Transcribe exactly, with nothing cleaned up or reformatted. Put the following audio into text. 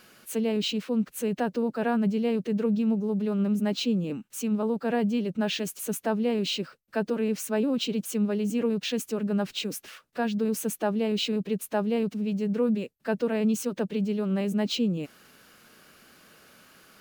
Исцеляющие функции тату-окара наделяют и другим углубленным значением. Символ окара делит на шесть составляющих, которые в свою очередь символизируют шесть органов чувств. Каждую составляющую представляют в виде дроби, которая несет определенное значение.